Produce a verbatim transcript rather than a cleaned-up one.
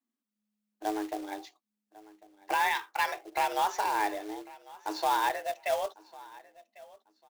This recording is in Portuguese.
para matemático. Para para para nossa área, né? A sua área deve ter outra. A sua área deve ter outra.